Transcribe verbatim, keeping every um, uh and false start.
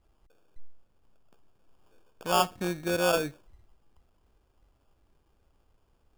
Как играть?